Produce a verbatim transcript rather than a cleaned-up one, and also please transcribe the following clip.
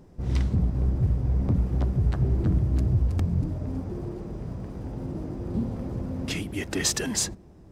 Keep your distance.